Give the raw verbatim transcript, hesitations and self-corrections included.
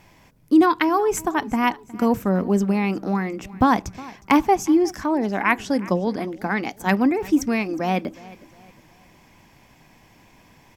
You know, I always thought that Gopher was wearing orange, but F S U's colors are actually gold and garnet. So I wonder if he's wearing red.